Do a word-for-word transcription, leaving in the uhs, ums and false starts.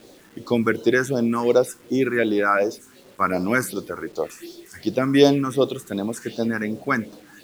y convertir eso en obras y realidades para nuestro territorio. Aquí también nosotros tenemos que tener en cuenta